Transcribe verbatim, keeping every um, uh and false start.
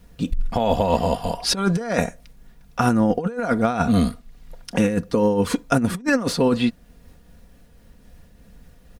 はあはあはあ、それであの俺らが、うん、えーと、あの船の掃除